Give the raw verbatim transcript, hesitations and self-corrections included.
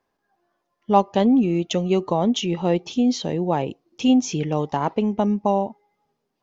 落緊雨仲要趕住去天水圍天慈路打乒乓波